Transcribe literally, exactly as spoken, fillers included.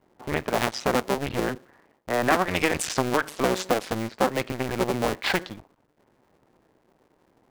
document that I have set up over here. And now we're going to get into some workflow stuff and start making things a little bit more tricky.